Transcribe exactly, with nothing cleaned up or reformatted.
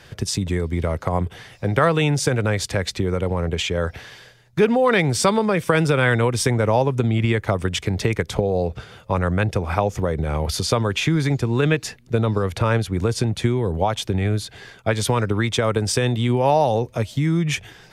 at c j o b dot com. And Darlene sent a nice text here that I wanted to share. Good morning. Some of my friends and I are noticing that all of the media coverage can take a toll on our mental health right now. So some are choosing to limit the number of times we listen to or watch the news. I just wanted to reach out and send you all a huge